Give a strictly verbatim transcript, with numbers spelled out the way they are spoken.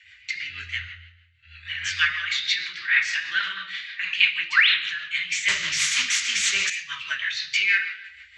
to be with him. That's my relationship with Christ. I love him. I can't wait to be with him. And he sent me sixty-six love letters. Dear